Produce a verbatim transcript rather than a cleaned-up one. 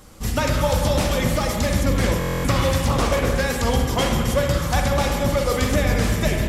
Nightfall, so excitement to build. Some of the time I made a dance, I own crime for trade. Acting like the rhythm began to stay.